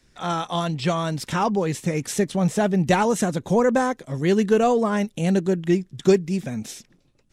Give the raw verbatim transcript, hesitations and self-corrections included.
uh, on John's Cowboys take. six one seven, Dallas has a quarterback, a really good O-line, and a good good defense.